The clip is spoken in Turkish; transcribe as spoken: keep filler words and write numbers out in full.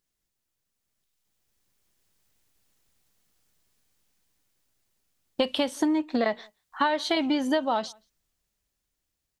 Ya, kesinlikle. Her şey bizde baş